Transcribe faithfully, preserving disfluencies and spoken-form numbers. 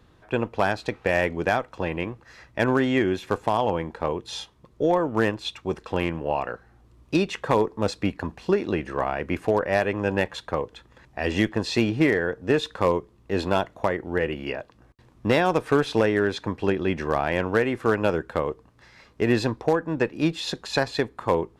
in a plastic bag without cleaning and reused for following coats, or rinsed with clean water. Each coat must be completely dry before adding the next coat. As you can see here, this coat is not quite ready yet. Now the first layer is completely dry and ready for another coat. It is important that each successive coat